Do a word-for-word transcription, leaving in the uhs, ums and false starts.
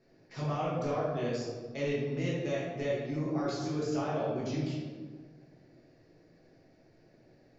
Come out of darkness and admit that, that you are suicidal. Would you